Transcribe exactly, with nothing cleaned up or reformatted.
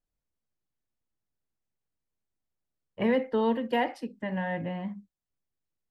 Evet doğru, gerçekten öyle.